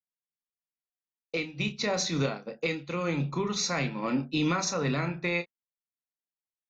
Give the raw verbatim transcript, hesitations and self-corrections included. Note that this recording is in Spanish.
En dicha ciudad entró en Kurt Simon y más adelante